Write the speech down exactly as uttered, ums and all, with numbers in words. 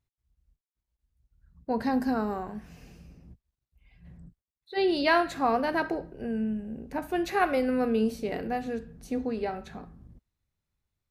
我看看啊，所以一样长，但它不，嗯，它分叉没那么明显，但是几乎一样长。